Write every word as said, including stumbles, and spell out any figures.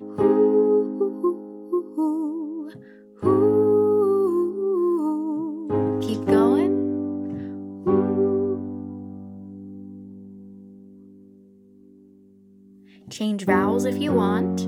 Keep going. Change vowels if you want.